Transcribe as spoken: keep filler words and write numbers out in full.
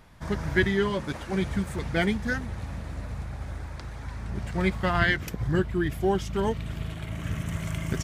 Quick video of the twenty-two foot Bennington, the twenty-five Mercury four stroke.